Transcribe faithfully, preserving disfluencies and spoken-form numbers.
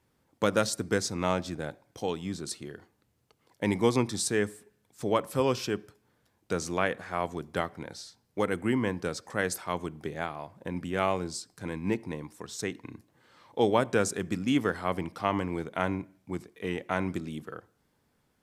But that's the best analogy that Paul uses here. And he goes on to say, for what fellowship does light have with darkness? What agreement does Christ have with Baal? And Baal is kind of a nickname for Satan. Or what does a believer have in common with, un, with a unbeliever?